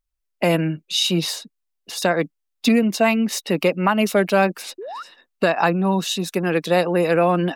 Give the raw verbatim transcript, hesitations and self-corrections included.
um, she's started doing things to get money for drugs that I know she's going to regret later on.